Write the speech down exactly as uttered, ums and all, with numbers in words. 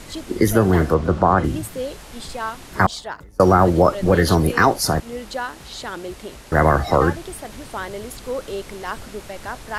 is the lamp of the body. How allow what, what is on the outside grab our heart.